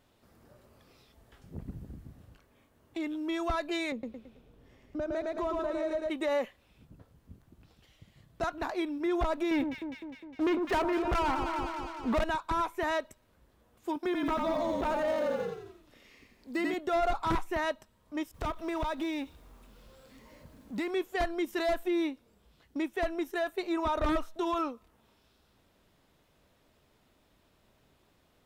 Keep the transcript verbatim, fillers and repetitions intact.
In Milwaukee, me me go on today. That na in Milwaukee, me Jamima gonna asset for me ma go operate. Dimi doro asset, me stop Milwaukee. Dimi fen Miss Refi, me fen Miss Refi in wa rolstool.